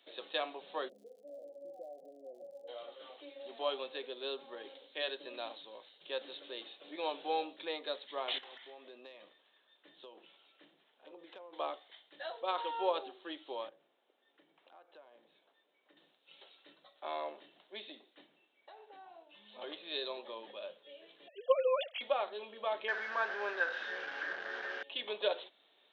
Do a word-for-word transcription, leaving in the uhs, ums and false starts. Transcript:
September first. Your boy gonna take a little break. Headed to Nassau. Get this place. We gonna boom Clean Cuts Brand. We gonna boom the name. So I'm gonna be coming back, back and forth to Freeport at times. Um, Reese. Oh, Reese said don't go, but be back. I'm gonna be back every month doing this. Keep in touch.